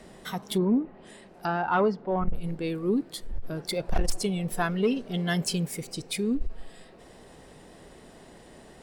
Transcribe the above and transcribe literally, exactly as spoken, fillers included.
Khartoum. Uh, I was born in Beirut uh, to a Palestinian family in nineteen fifty-two.